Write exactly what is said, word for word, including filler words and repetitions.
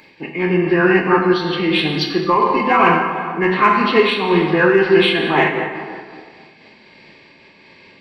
and invariant representations could both be done in a computationally very efficient way.